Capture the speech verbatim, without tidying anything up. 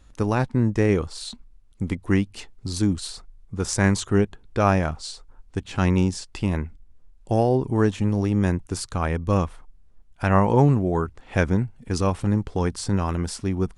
The Latin Deus, the Greek Zeus, the Sanskrit Dayas, the Chinese Tian, all originally meant the sky above, and our own word heaven is often employed synonymously with